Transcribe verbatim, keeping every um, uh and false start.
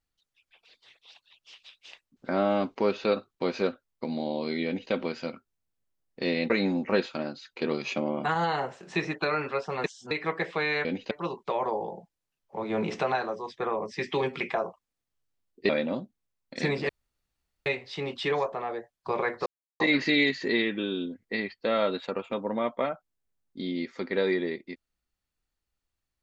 Ah, puede ser, puede ser. Como guionista puede ser. Eh, Ring Resonance, creo que se llamaba. Ah, sí, sí, Terror in Resonance. Sí, creo que fue Guionista, productor o, o guionista, una de las dos, pero sí estuvo implicado. eh, ¿no? Shinichi- El, eh, Shinichiro Watanabe, correcto. sí, sí, es el, está desarrollado por MAPPA y fue creado y,